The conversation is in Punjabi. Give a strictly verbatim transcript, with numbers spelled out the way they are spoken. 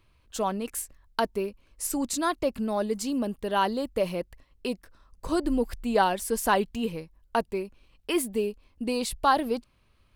ਇਲੈਕਟ੍ਰੌਨਿਕਸ ਅਤੇ ਸੂਚਨਾ ਟੈਕਨੋਲੋਜੀ ਮੰਤਰਾਲੇ ਤਹਿਤ ਇੱਕ ਖ਼ੁਦਮੁਖ਼ਤਿਆਰ ਸੁਸਾਇਟੀ ਹੈ ਅਤੇ ਇਸ ਦੇ ਦੇਸ਼ ਭਰ ਵਿੱਚ